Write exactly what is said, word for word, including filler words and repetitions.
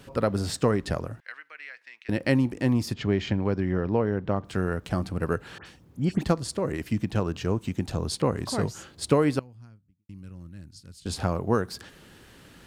that I was a storyteller. Everybody, I think, in any any situation, whether you're a lawyer, doctor, accountant, whatever, you can tell the story. If you can tell a joke, you can tell a story. So stories all have beginning, middle, and ends. That's just how it works.